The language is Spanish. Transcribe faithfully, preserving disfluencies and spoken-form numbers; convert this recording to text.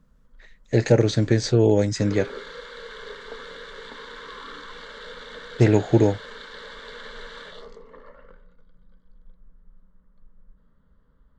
El carro se empezó a incendiar, te lo juro.